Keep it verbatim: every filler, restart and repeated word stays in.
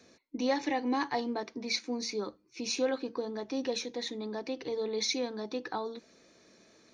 Diafragma hainbat disfuntzio fisiologikoengatik, gaixotasunengatik edo lesioengatik ahuldu daiteke.